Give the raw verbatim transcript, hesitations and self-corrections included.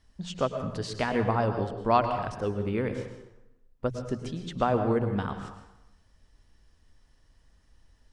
instruct them to scatter Bibles broadcast over the earth, but to teach by word of mouth.